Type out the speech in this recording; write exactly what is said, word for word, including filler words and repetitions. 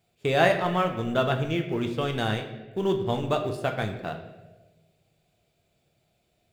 সেয়াই আমাৰ গুণ্ডাবাহিনীৰ পৰিচয় নাই কোনো ঢং বা উচ্চাকাংক্ষা